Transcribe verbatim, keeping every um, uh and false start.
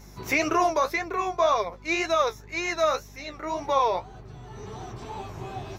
Sin rumbo, sin rumbo. Idos, idos, sin rumbo.